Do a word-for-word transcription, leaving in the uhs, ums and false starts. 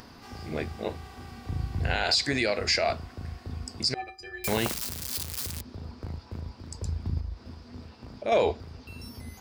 I'm like, well, ah, screw the auto shot. He's not up there originally. Oh.